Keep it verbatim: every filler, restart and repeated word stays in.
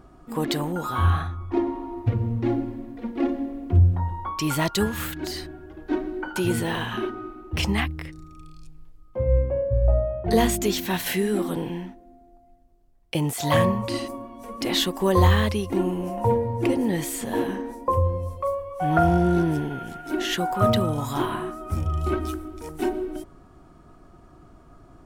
Godora. Dieser Duft, dieser Knack. Lass dich verführen ins Land der schokoladigen Genüsse. Mmh, Schokodora.